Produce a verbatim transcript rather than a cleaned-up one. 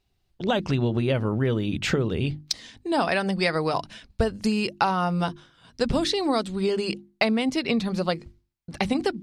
likely will we ever really, truly. No, I don't think we ever will. But the um, the potioning world really, I meant it in terms of like, I think the